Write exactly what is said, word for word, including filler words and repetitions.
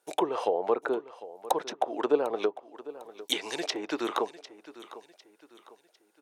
നമുക്കുള്ള ഹോംവർക്ക് കുറച്ച് കൂടുതലാണല്ലോ. എങ്ങനെ ചെയ്തു തീർക്കും?